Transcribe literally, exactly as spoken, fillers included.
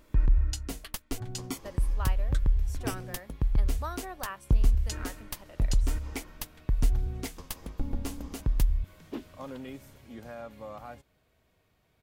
that is lighter, stronger, and longer lasting than our competitors. Underneath, you have uh, high